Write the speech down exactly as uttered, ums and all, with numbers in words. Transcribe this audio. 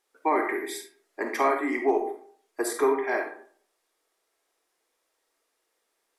laboratories and try to evolve as Goat had.